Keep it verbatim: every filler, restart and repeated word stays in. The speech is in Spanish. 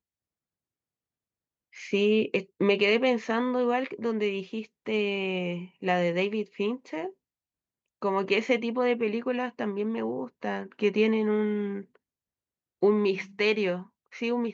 Sí, es- me quedé pensando igual que donde dijiste la de David Fincher, como que ese tipo de películas también me gustan, que tienen un, un misterio, sí, un